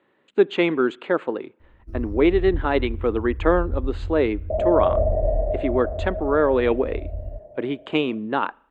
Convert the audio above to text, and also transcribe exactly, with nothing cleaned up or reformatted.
the chambers carefully and waited in hiding for the return of the slave Turan, if he were temporarily away, but he came not.